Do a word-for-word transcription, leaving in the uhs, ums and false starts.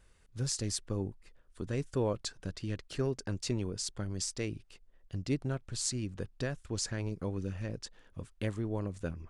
Thus they spoke, for they thought that he had killed Antinous by mistake, and did not perceive that death was hanging over the head of every one of them.